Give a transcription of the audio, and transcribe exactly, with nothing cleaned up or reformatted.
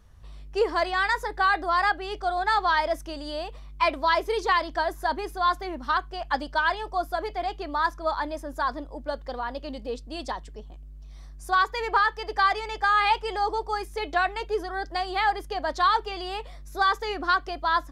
कि हरियाणा सरकार द्वारा भी कोरोना वायरस के लिए एडवाइजरी जारी कर सभी स्वास्थ्य विभाग के अधिकारियों को सभी तरह के मास्क व अन्य संसाधन उपलब्ध करवाने के निर्देश दिए जा चुके हैं। स्वास्थ्य विभाग के अधिकारियों ने कहा है कि लोगों को इससे डरने की जरूरत नहीं है और इसके बचाव के लिए स्वास्थ्य विभाग के पास